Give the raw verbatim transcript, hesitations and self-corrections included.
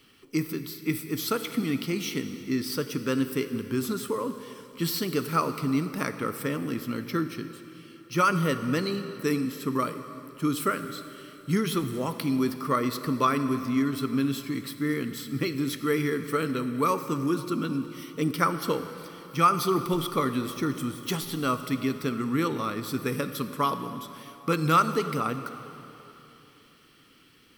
If it's if, if such communication is such a benefit in the business world, just think of how it can impact our families and our churches. John had many things to write to his friends. Years of walking with Christ combined with years of ministry experience made this gray-haired friend a wealth of wisdom and, and counsel. John's little postcard to this church was just enough to get them to realize that they had some problems, but none that God